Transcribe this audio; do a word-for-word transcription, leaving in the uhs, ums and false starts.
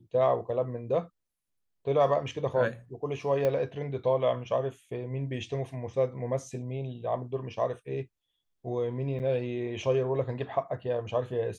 بتاع وكلام من ده. طلع بقى مش كده خالص، ايوه. وكل شويه الاقي ترند طالع مش عارف مين بيشتموا في المسلسل، ممثل مين اللي عامل دور مش عارف ايه، ومين ينا- يشير يقول لك هنجيب حقك يا مش عارف يا